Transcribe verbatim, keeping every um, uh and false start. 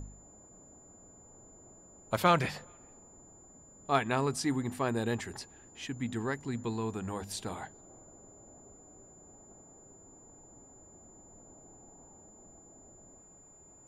I found it. Alright, now let's see if we can find that entrance. Should be directly below the North Star.